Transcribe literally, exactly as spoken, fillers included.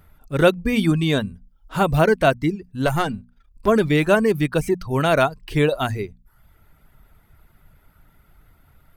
Rugby union हा भारतातील लहान पण वेगाने विकसित होणारा खेळ आहे.